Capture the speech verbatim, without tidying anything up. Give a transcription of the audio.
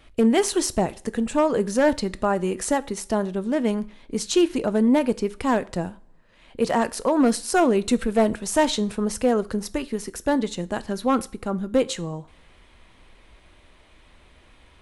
In this respect, the control exerted by the accepted standard of living is chiefly of a negative character. It acts almost solely to prevent recession from a scale of conspicuous expenditure that has once become habitual.